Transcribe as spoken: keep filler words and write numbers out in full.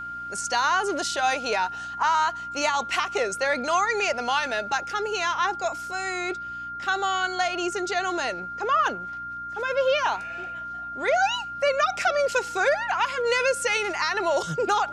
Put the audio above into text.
The stars of the show here are the alpacas. They're ignoring me at the moment, but come here, I've got food. Come on, ladies and gentlemen. Come on, come over here. Really? They're not coming for food? I have never seen an animal not